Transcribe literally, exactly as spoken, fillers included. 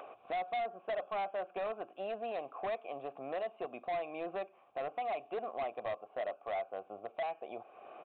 Now, as far as the setup process goes, it's easy and quick. In just minutes, you'll be playing music. Now, the thing I didn't like about the setup process is the fact that you